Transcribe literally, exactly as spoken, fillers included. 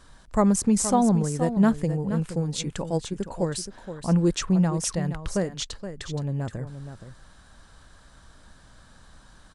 Promise me solemnly that nothing will influence you to alter the course on which we now stand pledged to one another.